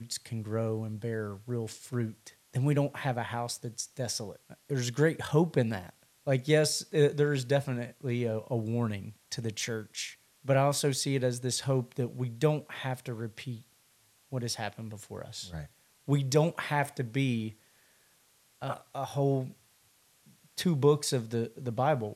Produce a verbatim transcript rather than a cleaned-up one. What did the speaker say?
can grow and bear real fruit, then we don't have a house that's desolate. There's great hope in that. Like, yes, there is definitely a, a warning to the church, but I also see it as this hope that we don't have to repeat what has happened before us. Right. We don't have to be a, a whole two books of the, the Bible.